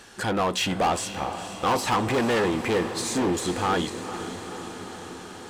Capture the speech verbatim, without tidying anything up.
看到七八十趴，然后长片类的影片四五十趴以